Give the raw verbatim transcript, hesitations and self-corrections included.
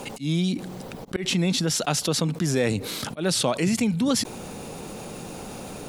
e pertinente à situação do P I S R. Olha só, existem duas